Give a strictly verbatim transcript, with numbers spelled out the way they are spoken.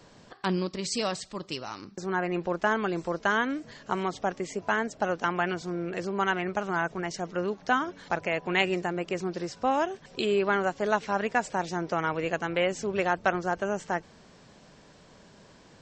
en nutrició esportiva. És un event important, molt important, amb molts participants, per tant, bueno, és, un, és un bon event per donar a conèixer el producte, perquè coneguin també què és Nutrisport, i bueno, de fet la fàbrica està a Argentona, vull dir que també és obligat per nosaltres estar